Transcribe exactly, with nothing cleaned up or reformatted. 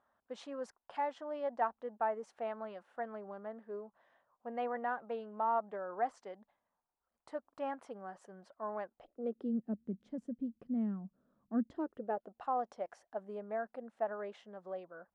but she was casually adopted by this family of friendly women who, when they were not being mobbed or arrested, took dancing lessons or went picnicking up the Chesapeake Canal or talked about the politics of the American Federation of Labor.